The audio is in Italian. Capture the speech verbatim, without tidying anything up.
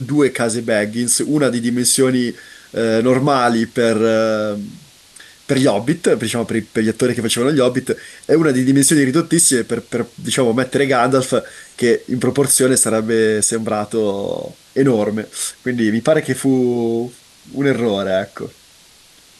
due case Baggins, una di dimensioni eh, normali per, eh, per gli Hobbit, diciamo per, i- per gli attori che facevano gli Hobbit, e una di dimensioni ridottissime per, per, diciamo, mettere Gandalf, che in proporzione sarebbe sembrato enorme. Quindi mi pare che fu un errore, ecco.